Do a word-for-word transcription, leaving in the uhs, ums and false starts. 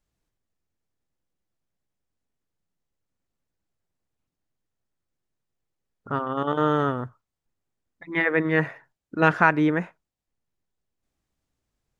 อ๋อเป็นไงเป็นไงราคาดีไหม